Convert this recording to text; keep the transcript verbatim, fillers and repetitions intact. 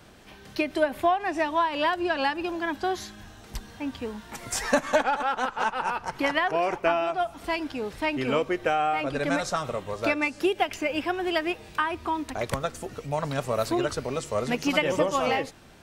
και του εφώναζα εγώ I love you, I love you και μου έκανε αυτός thank you. Και δεν αυτό το thank you, thank you. Κιλόπιτα. Παντρεμένος άνθρωπος. Και με κοίταξε, είχαμε δηλαδή eye contact. Eye contact μόνο μία φορά, σε κοίταξε πολλές φορές. Με κοίταξε πολλές.